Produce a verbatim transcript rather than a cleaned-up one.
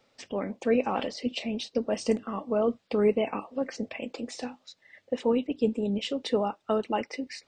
exploring three artists who changed the Western art world through their artworks and painting styles. Before we begin the initial tour, I would like to explain